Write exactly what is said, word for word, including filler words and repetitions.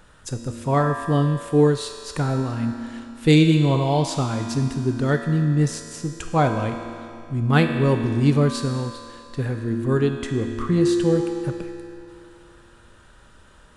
It's at the far-flung forest skyline, fading on all sides into the darkening mists of twilight, we might well believe ourselves to have reverted to a prehistoric epoch.